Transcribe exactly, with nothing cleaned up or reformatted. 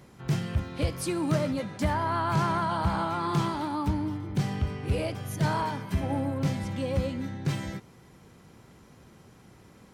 Hits you when you're down. It's a fool's game.